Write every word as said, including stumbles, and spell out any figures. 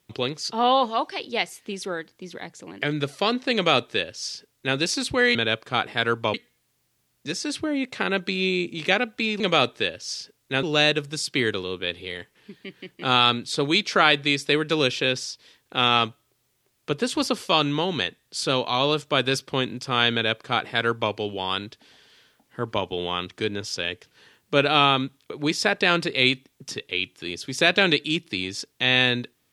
dumplings. Oh, okay. Yes, these were these were excellent. And the fun thing about this, now this is where at Epcot had her bubble. This is where you kind of be, you got to be about this. Now, led of the spirit a little bit here. um, so we tried these. They were delicious. Uh, but this was a fun moment. So Olive, by this point in time at Epcot, had her bubble wand. Her bubble wand, goodness sake. But um, we sat down to eat, to eat these. We sat down to eat these, and